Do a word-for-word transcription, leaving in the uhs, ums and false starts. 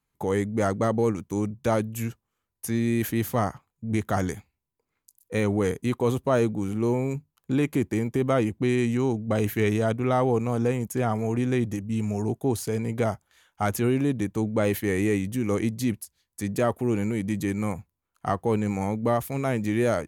ikọ̀ ẹgbẹ́ agbábọ́ọ̀lù tó dájú tí FIFA gbé kalẹ̀. Ẹ̀wẹ̀, ikọ̀ Super Eagles ló ń lékè téńté báyìí pé yóò gba ife ẹ̀yẹ adúláwọ̀ náà lẹ́yìn tí àwọn orílẹ̀-èdè bíi Morocco, Senegal àti orílẹ̀-èdè tó gba ife ẹ̀yẹ yìí jùlọ Egypt ti já kúrò nínú ìdíje náà. Akọ́nimọ̀ọ́gbá fún Nàìjíríà